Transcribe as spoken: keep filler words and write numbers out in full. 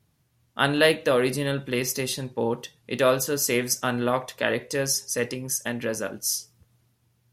Unlike the original PlayStation port, it also saves unlocked characters, settings, and results.